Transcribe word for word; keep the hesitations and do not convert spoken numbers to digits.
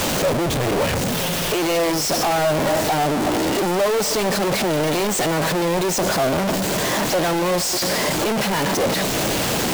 So we'll take it away. It is our um, lowest income communities and our communities of color that are most impacted